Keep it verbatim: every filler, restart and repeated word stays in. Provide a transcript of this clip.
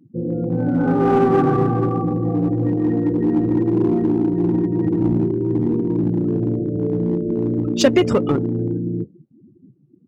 Chapitre un.